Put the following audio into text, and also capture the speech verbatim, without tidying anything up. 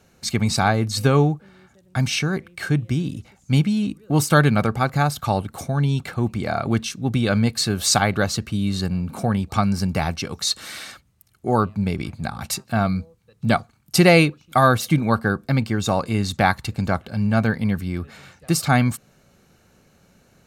Skipping sides, though, I'm sure it could be. Maybe we'll start another podcast called Cornucopia, which will be a mix of side recipes and corny puns and dad jokes. Or maybe not. Um, no. Today, our student worker, Emma Giersall, is back to conduct another interview, this time